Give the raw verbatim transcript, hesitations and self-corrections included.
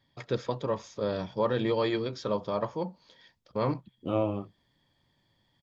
قعدت فترة في حوار اليو اي يو اكس لو تعرفه. تمام. اه.